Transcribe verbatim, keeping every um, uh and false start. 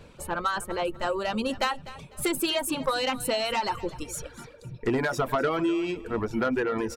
armadas a la dictadura militar, se sigue sin poder acceder a la justicia. Elena Zaffaroni, representante de la organización